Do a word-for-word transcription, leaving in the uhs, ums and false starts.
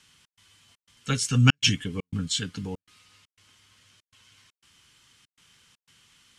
That's the magic of omens, said the boy.